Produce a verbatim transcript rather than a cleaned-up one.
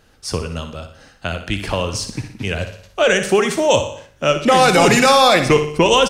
sort of number uh, because, you know, I don't forty-four. Uh, nine ninety-nine. It's not, it's not